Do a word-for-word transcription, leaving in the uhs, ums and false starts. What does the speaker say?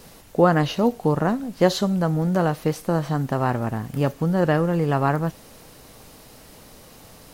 Quan això ocorre, ja som damunt de la festa de Santa Bàrbara i a punt de treure-li la barba.